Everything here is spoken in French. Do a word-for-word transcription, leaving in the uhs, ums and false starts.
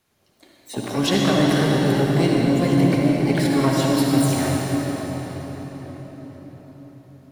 Ce projet permettrait de développer de nouvelles techniques d'exploration spatiale.